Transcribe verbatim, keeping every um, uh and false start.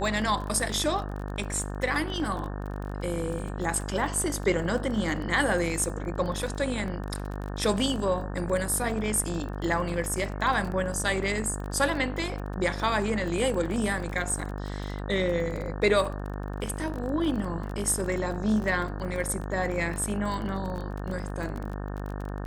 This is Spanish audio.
Bueno, no, o sea, yo extraño eh, las clases, pero no tenía nada de eso, porque como yo estoy en... Yo vivo en Buenos Aires y la universidad estaba en Buenos Aires, solamente viajaba ahí en el día y volvía a mi casa. Eh, pero está bueno eso de la vida universitaria, si no, no, no es tan...